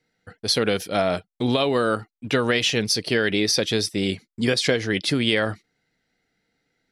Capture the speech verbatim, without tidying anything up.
the sort of uh, lower duration securities, such as the U S Treasury two-year